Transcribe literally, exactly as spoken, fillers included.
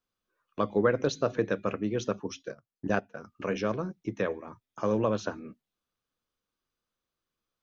La coberta està feta per bigues de fusta, llata, rajola i teula, a doble vessant.